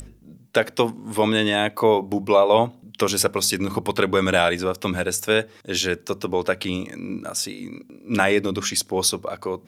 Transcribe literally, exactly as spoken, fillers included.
Tak to vo mne nejako bublalo, to, že sa proste jednoducho potrebujem realizovať v tom herectve, že toto bol taký asi najjednoduchší spôsob, ako